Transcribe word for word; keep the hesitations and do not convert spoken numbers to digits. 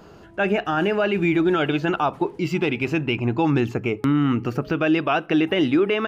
ताकि आने वाली वीडियो की नोटिफिकेशन आपको इसी तरीके से देखने को मिल सके। हम्म तो सबसे पहले बात कर लेते हैं ल्यू डे में